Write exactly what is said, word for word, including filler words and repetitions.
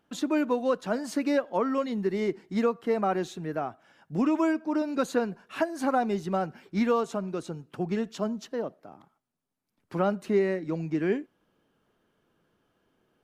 모습을 보고 전 세계 언론인들이 이렇게 말했습니다. 무릎을 꿇은 것은 한 사람이지만 일어선 것은 독일 전체였다. 브란트의 용기를